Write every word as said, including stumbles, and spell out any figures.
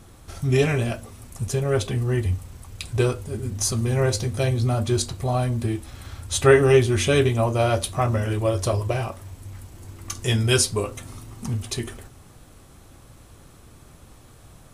The internet, it's interesting reading. It's some interesting things, not just applying to straight razor shaving, although that's primarily what it's all about in this book in particular.